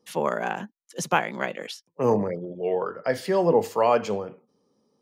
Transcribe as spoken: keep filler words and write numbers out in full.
for uh, aspiring writers. Oh my Lord. I feel a little fraudulent